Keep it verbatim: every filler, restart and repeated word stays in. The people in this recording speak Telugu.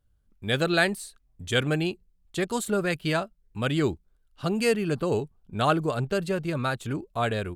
నెదర్లాండ్స్, జర్మనీ, చెకోస్లోవేకియా మరియు హంగేరీలతో నాలుగు అంతర్జాతీయ మ్యాచ్లు ఆడారు.